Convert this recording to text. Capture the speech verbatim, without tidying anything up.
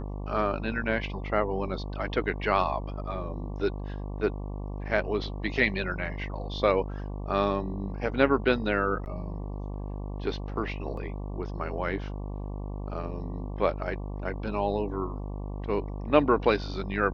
uh, an international travel when I, I took a job um, that that had, was became international. So um, have never been there um, just personally with my wife, um, but I I've been all over to a number of places in Europe.